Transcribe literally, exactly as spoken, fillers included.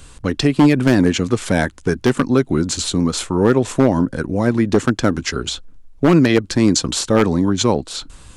by taking advantage of the fact that different liquids assume a spheroidal form at widely different temperatures. One may obtain some startling results.